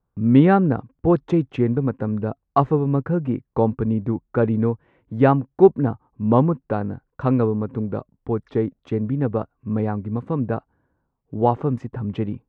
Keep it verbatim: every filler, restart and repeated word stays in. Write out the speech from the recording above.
ꯃꯤꯌꯥꯝꯅ ꯄꯣꯠ ꯆꯩ ꯆꯦꯟꯕ ꯃꯇꯝꯗ ꯑꯐꯕ ꯃꯈꯜꯒꯤ ꯀꯣꯝꯄꯅꯤꯗꯨ ꯀꯔꯤꯅꯣ ꯌꯥꯝ ꯀꯨꯞꯅ ꯃꯃꯨꯠ ꯇꯥꯅ ꯈꯪꯉꯕ ꯃꯇꯨꯡꯗ ꯄꯣꯠ ꯆꯩ ꯆꯦꯟꯕꯤꯅꯕ ꯃꯌꯥꯝꯒꯤ ꯃꯐꯝꯗ ꯋꯥꯐꯝꯁꯤ ꯊꯝꯖꯔꯤ꯫